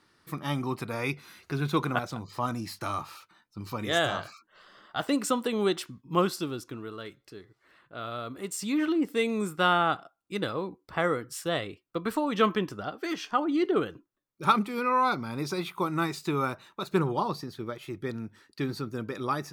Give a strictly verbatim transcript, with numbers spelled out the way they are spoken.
different angle today because we're talking about some funny stuff. Some funny yeah. stuff. I think something which most of us can relate to. Um, it's usually things that, you know, parents say. But before we jump into that, Vish, how are you doing? I'm doing all right, man. It's actually quite nice to... Uh, well, it's been a while since we've actually been doing something a bit lighter